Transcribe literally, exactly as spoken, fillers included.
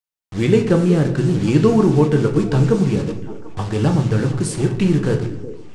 விலை கம்மியா இருக்குன்னு ஏதோ ஒரு ஹோட்டல்ல போய் தங்க முடியாது. அங்கெல்லாம் அந்த அளவுக்கு சேஃப்டி இருக்காது.